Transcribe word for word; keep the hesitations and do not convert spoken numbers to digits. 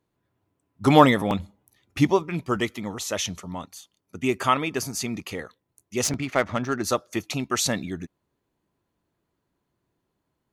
Good morning, everyone. People have been predicting a recession for months, but the economy doesn't seem to care. The S and P five hundred is up fifteen percent year to date.